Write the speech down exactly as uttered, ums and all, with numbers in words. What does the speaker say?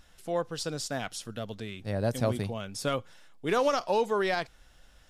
four percent of snaps for Double D. Yeah, that's in healthy. Week one. So we don't want to overreact.